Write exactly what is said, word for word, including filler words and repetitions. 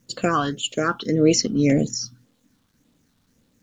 College dropped in recent years.